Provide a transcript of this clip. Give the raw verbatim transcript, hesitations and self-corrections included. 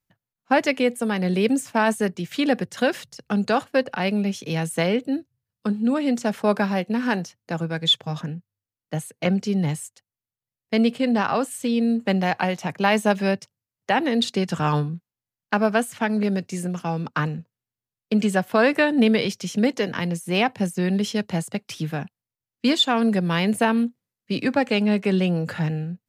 Heute geht es um eine Lebensphase, die viele betrifft und doch wird eigentlich eher selten und nur hinter vorgehaltener Hand darüber gesprochen. Das Empty Nest. Wenn die Kinder ausziehen, wenn der Alltag leiser wird, dann entsteht Raum. Aber was fangen wir mit diesem Raum an? In dieser Folge nehme ich dich mit in eine sehr persönliche Perspektive. Wir schauen gemeinsam, wie Übergänge gelingen können,